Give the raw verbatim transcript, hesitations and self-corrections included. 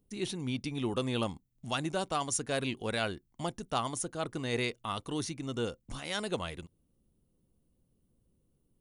Association മീറ്റിംഗിലുടനീളം വനിതാ താമസക്കാരിൽ ഒരാൾ മറ്റ് താമസക്കാർക്ക് നേരെ ആക്രോശിക്കുന്നത് ഭയാനകമായിരുന്നു.